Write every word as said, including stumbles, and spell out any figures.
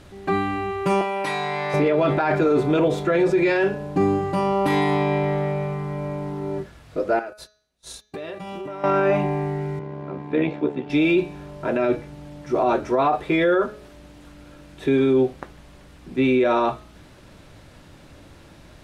See, I went back to those middle strings again. So that's spent my, I'm finished with the G. I now uh, drop here to the uh,